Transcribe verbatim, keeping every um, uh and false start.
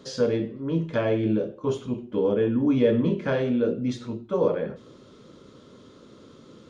essere Mikhail costruttore, lui è Mikhail distruttore.